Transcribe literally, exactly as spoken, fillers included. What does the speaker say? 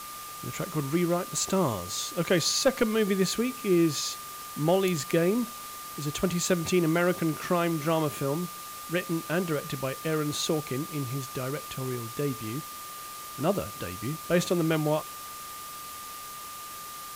The track called Rewrite the Stars. Okay, second movie this week is Molly's Game. It's a twenty seventeen American crime drama film written and directed by Aaron Sorkin in his directorial debut. Another debut, based on the memoir